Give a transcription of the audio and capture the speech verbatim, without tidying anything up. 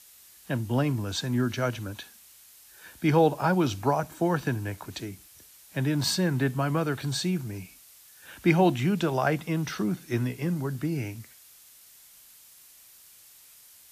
and blameless in your judgment. Behold, I was brought forth in iniquity, and in sin did my mother conceive me. Behold, you delight in truth in the inward being.